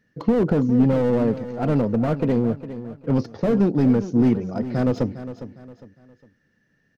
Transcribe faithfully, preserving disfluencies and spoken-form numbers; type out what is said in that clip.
Cool, because you know, like I don't know, the marketing it was pleasantly misleading, like kind of some